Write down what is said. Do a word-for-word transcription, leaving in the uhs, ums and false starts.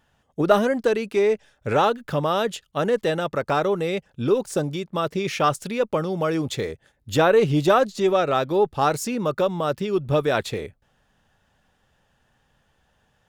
ઉદાહરણ તરીકે, રાગ ખમાજ અને તેના પ્રકારોને લોક સંગીતમાંથી શાસ્ત્રીયપણું મળ્યું છે, જ્યારે હિજાઝ જેવા રાગો ફારસી મકમમાંથી ઉદ્ભવ્યા છે.